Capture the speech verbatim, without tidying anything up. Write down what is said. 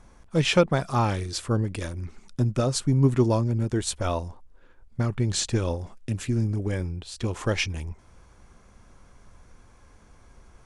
I shut my eyes firm again, and thus we moved along another spell, mounting still and feeling the wind still freshening.